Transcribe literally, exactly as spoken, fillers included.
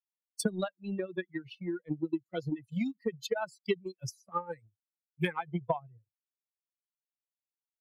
to let me know that you're here and really present. If you could just give me a sign, then I'd be bought in.